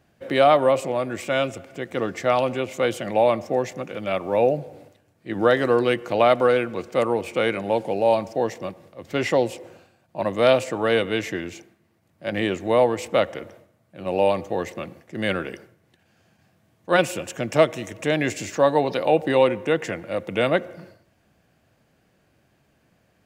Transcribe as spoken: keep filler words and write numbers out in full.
F B I, Russell understands the particular challenges facing law enforcement in that role. He regularly collaborated with federal, state, and local law enforcement officials on a vast array of issues, and he is well respected in the law enforcement community. For instance, Kentucky continues to struggle with the opioid addiction epidemic.